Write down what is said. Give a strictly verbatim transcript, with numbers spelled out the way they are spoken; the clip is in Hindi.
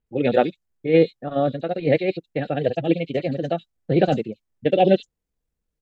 भूल गया अभी कि अ, जनता का तो ये है कि कुछ कहना कहा नहीं जा सकता हाँ, लेकिन एक चीज है कि हमेशा जनता सही का साथ देती है। जब तक आपने